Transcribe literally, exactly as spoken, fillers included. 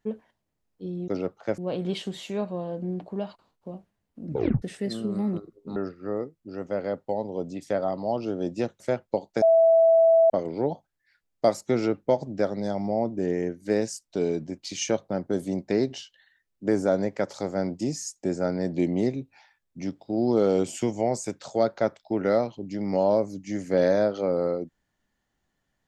Et, Je préfère ouais, et les chaussures euh, de même couleur, quoi. Donc, ce que je fais souvent. Donc, le jeu, je vais répondre différemment. Je vais dire faire porter par jour parce que je porte dernièrement des vestes, euh, des t-shirts un peu vintage des années quatre-vingt-dix, des années deux mille. Du coup, euh, souvent, c'est trois, quatre couleurs, du mauve, du vert, euh,